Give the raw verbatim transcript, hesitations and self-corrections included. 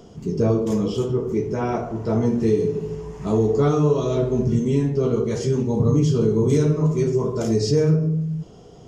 que está hoy con nosotros, que está justamente abocado a dar cumplimiento a lo que ha sido un compromiso del gobierno, que es fortalecer